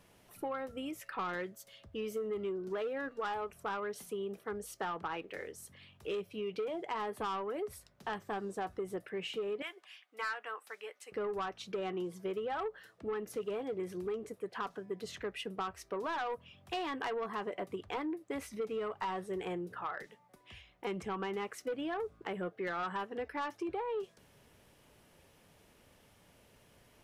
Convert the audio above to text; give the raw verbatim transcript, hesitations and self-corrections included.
four of these cards using the new Layered Wildflower scene from Spellbinders. If you did, as always, a thumbs up is appreciated. Now don't forget to go watch Danny's video. Once again, it is linked at the top of the description box below, and I will have it at the end of this video as an end card. Until my next video, I hope you're all having a crafty day.